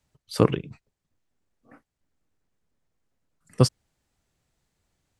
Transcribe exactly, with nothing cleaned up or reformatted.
Sorry. No